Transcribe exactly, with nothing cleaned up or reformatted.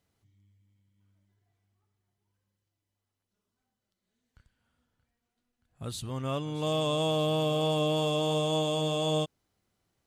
حسبنا الله